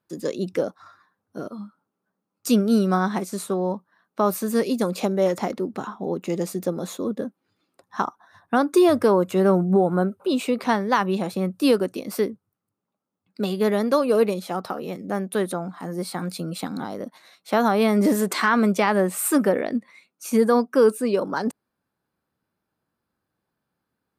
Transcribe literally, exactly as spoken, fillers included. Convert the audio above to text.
持着一个呃敬意吗？还是说保持着一种谦卑的态度吧？我觉得是这么说的。好，然后第二个，我觉得我们必须看蜡笔小新的第二个点是，每个人都有一点小讨厌，但最终还是相亲相爱的。小讨厌就是他们家的四个人，其实都各自有蛮